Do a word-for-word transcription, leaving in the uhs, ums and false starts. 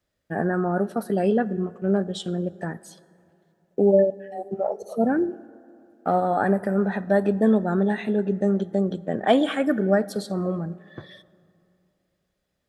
أنا معروفة في العيلة بالمكرونة البشاميل بتاعتي. ومؤخرا اه انا كمان بحبها جدا وبعملها حلو جدا جدا جدا، اي حاجة بالوايت صوص عموما.